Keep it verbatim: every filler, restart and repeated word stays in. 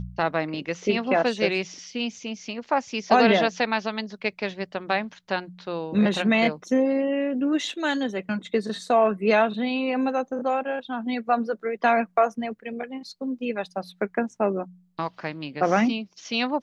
Está bem, amiga. O que Sim, é eu que vou fazer achas? isso. Sim, sim, sim. Eu faço isso. Agora já Olha, sei mais ou menos o que é que queres ver também, portanto, é mas tranquilo. mete duas semanas, é que não te esqueças que só a viagem é uma data de horas, nós nem vamos aproveitar quase nem o primeiro nem o segundo dia, vais estar super cansada, Ok, amiga. está bem? Sim, sim, eu vou